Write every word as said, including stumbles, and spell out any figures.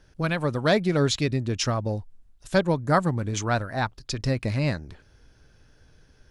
Whenever the regulars get into trouble, the federal government is rather apt to take a hand.